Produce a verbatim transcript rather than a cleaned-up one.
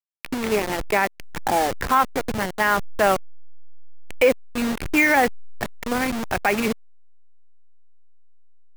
and I've got uh, cough in my mouth. So if you hear us slurring, if I use